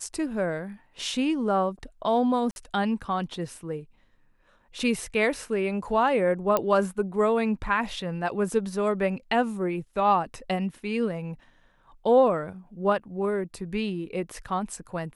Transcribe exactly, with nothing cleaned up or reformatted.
Next to her, she loved almost unconsciously. She scarcely inquired what was the growing passion that was absorbing every thought and feeling, or what were to be its consequences.